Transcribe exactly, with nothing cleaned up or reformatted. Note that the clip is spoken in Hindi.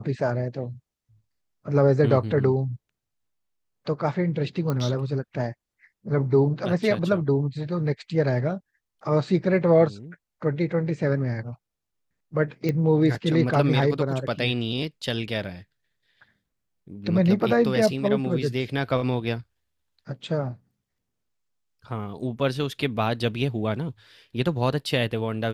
ऑफिस आ रहा है तो मतलब as a hmm hmm doctor हम्म। डूम, तो काफी इंटरेस्टिंग होने वाला है मुझे लगता है। मतलब डूम तो वैसे, अच्छा अच्छा। मतलब डूम से तो नेक्स्ट ईयर आएगा, और सीक्रेट वॉर्स हम्म। ट्वेंटी ट्वेंटी सेवन में आएगा। बट इन मूवीज के अच्छा लिए मतलब काफी मेरे को हाइप तो बना कुछ पता रखी ही है। नहीं है चल क्या रहा है। तुम्हें नहीं मतलब पता एक तो इनके ऐसे ही मेरा अपकमिंग मूवीज प्रोजेक्ट्स? देखना कम हो गया। अच्छा। हाँ ऊपर से उसके बाद जब ये हुआ ना, ये तो बहुत अच्छे आए थे वांडा